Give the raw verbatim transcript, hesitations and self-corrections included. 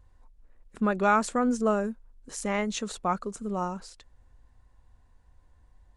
If my glass runs low, the sand shall sparkle to the last.